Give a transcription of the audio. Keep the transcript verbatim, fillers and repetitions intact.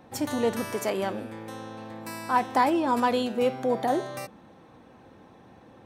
তুলে ধরতে চাই আমি। আর তাই আমার এই ওয়েব পোর্টাল